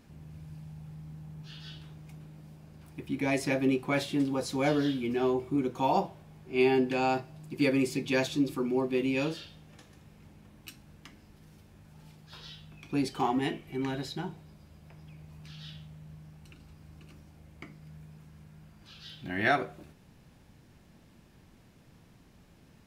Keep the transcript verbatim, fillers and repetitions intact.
If you guys have any questions whatsoever, you know who to call. And uh, if you have any suggestions for more videos, please comment and let us know. There you have it.